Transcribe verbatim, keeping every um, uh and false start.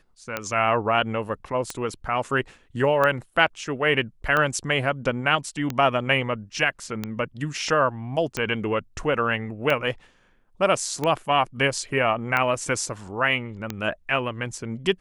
says I, riding over close to his palfrey. "Your infatuated parents may have denounced you by the name of Jackson, but you sure molted into a twittering Willie. Let us slough off this here analysis of rain and the elements and get